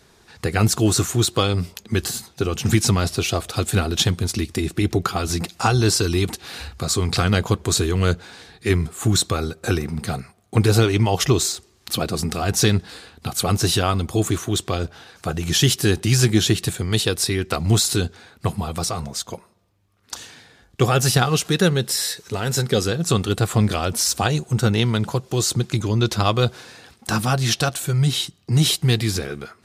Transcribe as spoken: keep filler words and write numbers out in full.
Der ganz große Fußball mit der deutschen Vizemeisterschaft, Halbfinale Champions League, D F B-Pokalsieg, alles erlebt, was so ein kleiner Cottbuser Junge im Fußball erleben kann. Und deshalb eben auch Schluss. zweitausenddreizehn, nach zwanzig Jahren im Profifußball, war die Geschichte, diese Geschichte für mich erzählt, da musste noch mal was anderes kommen. Doch als ich Jahre später mit Lions and Gazelles und Ritter von Graal zwei Unternehmen in Cottbus mitgegründet habe, da war die Stadt für mich nicht mehr dieselbe.